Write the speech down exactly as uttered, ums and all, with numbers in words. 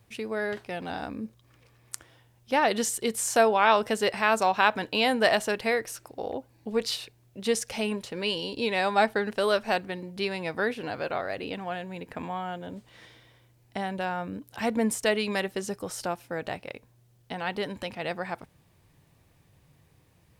work. And um, yeah, it just, it's so wild because it has all happened. And the esoteric school, which just came to me, you know, my friend Philip had been doing a version of it already and wanted me to come on. And, and um, I had been studying metaphysical stuff for a decade, and I didn't think I'd ever have a